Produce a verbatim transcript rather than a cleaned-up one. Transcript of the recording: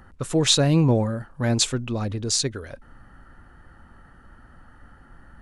Before saying more, Ransford lighted a cigarette.